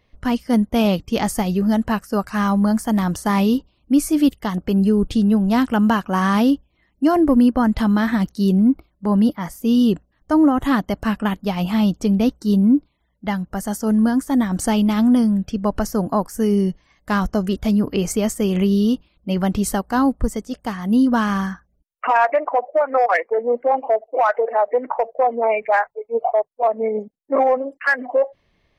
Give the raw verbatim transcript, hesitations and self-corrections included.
ภัยเขื่อนแตกที่อาศัยอยู่เฮือนพักชั่วคราวเมืองสนามไซมีชีวิตการเป็นอยู่ที่ยุ่งยากลำบากหลายย้อนบ่มีบ่อนทำมาหากินบ่มีอาชีพต้องรอท่าแต่ภาครัฐย้ายให้จึงได้กินดังประชาชนเมืองสนามไซนางหนึ่งที่บ่ประสงค์ออกสื่อกล่าวต่อวิทยุเอเชียเสรีในวันที่ยี่สิบเก้าพฤศจิกายนนี้ว่าถ้าเป็นครอบครัวน้อยจะอยู่ช่วงครอบครัวแต่ถ้าเป็นครอบครัวใหญ่ก็จะอยู่ครอบครัวนึงรูนพันหก